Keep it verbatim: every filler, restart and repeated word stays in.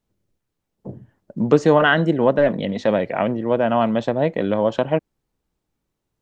بصي، هو انا عندي الوضع يعني شبهك، عندي الوضع نوعا ما شبهك، اللي هو شرح